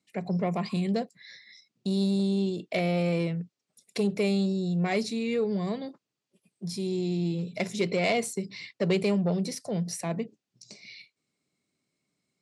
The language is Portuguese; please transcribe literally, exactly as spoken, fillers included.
para comprovar renda. E é, quem tem mais de um ano de F G T S também tem um bom desconto, sabe?